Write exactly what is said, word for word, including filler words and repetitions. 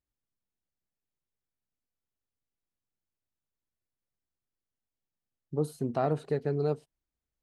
بص انت عارف كده كده ان انا